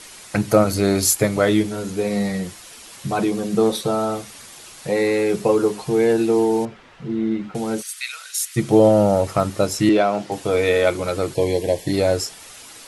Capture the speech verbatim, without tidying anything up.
Entonces tengo ahí unas de Mario Mendoza, eh, Paulo Coelho y como de ese estilo. Es tipo fantasía, un poco de algunas autobiografías.